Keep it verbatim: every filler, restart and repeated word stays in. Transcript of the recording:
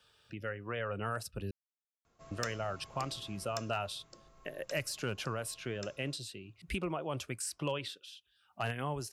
be very rare on Earth, but is in very large quantities on that extraterrestrial entity. People might want to exploit it. And I always